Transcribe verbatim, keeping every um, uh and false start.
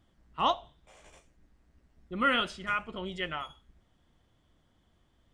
好，有没有人有其他不同意见的、啊？